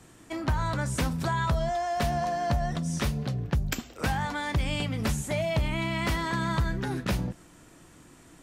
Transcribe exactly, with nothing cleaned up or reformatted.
Buy myself flowers, write my name in the sand.